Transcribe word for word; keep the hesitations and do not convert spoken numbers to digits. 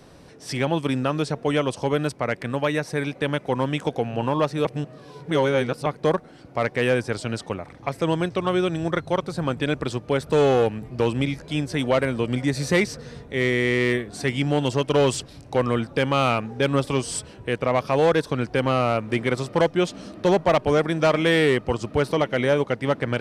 Sigamos brindando ese apoyo a los jóvenes para que no vaya a ser el tema económico como no lo ha sido el factor para que haya deserción escolar. Hasta el momento no ha habido ningún recorte, se mantiene el presupuesto dos mil quince igual en el dos mil dieciséis. Eh, seguimos nosotros con el tema de nuestros eh, trabajadores, con el tema de ingresos propios, todo para poder brindarle, por supuesto, la calidad educativa que merecen.